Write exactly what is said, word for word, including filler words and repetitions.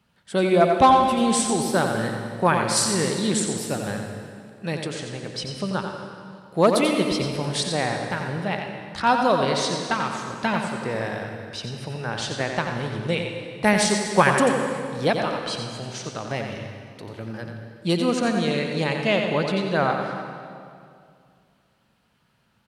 说曰邦君数色门，管事亦数色门，那就是那个屏风了。国君的屏风是在大门外，他作为是大夫，大夫的屏风呢是在大门以内，但是管仲也把屏风竖到外面，堵着门。也就是说，你掩盖国君的